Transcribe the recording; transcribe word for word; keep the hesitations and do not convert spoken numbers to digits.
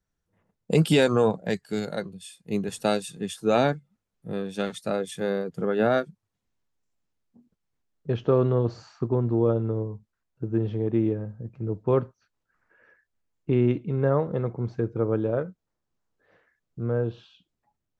Em que ano é que andas? Ainda estás a estudar? Eh, Já estás a trabalhar? Eu estou no segundo ano de engenharia aqui no Porto e, e não, eu não comecei a trabalhar, mas